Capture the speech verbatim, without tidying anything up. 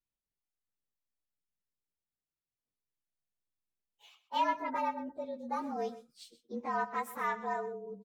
Ela trabalhava no período da noite, então ela passava o